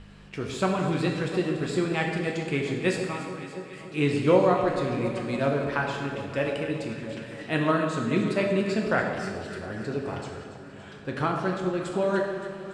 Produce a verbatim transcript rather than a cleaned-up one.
For someone who's interested in pursuing acting education, this conference is your opportunity to meet other passionate and dedicated teachers and learn some new techniques and practices to bring to the classroom. The conference will explore